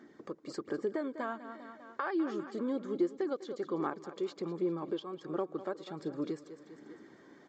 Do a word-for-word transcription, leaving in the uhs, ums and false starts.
podpisu prezydenta, a już w dniu dwudziestego trzeciego marca, oczywiście mówimy o bieżącym roku dwa tysiące dwudziestym,